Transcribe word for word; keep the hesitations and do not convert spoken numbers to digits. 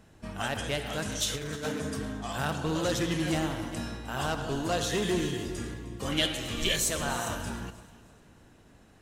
Опять как вчера обложили меня, обложили, гонят весело.